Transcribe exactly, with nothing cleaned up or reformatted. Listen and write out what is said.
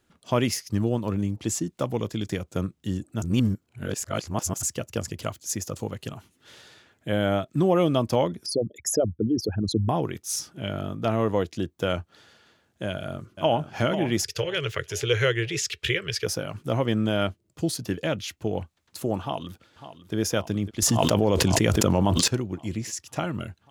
har risknivån och den implicita volatiliteten i N I M maskat ganska kraftigt de sista två veckorna. Eh, några undantag som exempelvis Hennes och Mauritz. Eh, där har det varit lite eh, ja, högre ja. risktagande faktiskt, eller högre riskpremie ska jag säga. Där har vi en eh, positiv edge på två komma fem. Det vill säga att den implicita volatiliteten vad man tror i risktermer